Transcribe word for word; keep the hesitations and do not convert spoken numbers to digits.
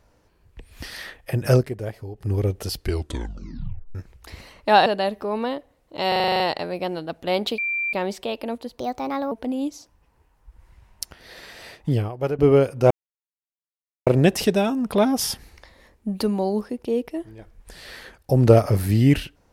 En elke dag hopen we dat het speelt. Ja, we daar komen. Uh, en we gaan naar dat pleintje. Gaan we eens kijken of de speeltuin al open is. Ja, wat hebben we daar net gedaan, Klaas? De mol gekeken. Ja. Omdat vier